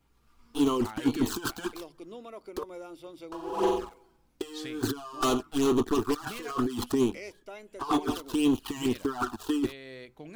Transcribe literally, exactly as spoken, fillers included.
y no, y que terugtrekt. Los números que no me dan son segundos. Sí. Is, uh, you know, the progression of these teams. How this team changed throughout the season.